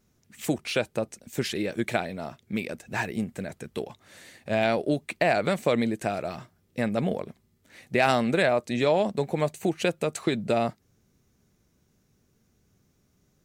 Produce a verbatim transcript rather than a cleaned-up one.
fortsätta att förse Ukraina med det här internetet då. Eh, och även för militära ändamål. Det andra är att ja, de kommer att fortsätta att skydda